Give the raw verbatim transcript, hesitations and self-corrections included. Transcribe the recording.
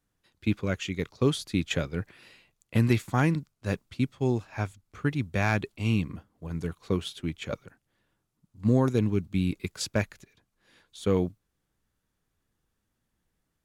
people actually get close to each other, and they find that people have pretty bad aim when they're close to each other, more than would be expected. So